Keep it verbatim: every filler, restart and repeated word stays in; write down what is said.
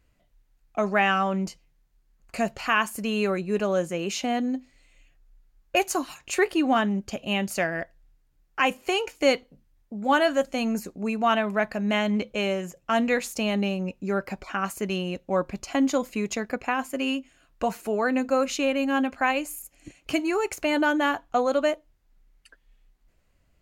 around capacity or utilization, it's a tricky one to answer. I think that one of the things we want to recommend is understanding your capacity or potential future capacity before negotiating on a price. Can you expand on that a little bit?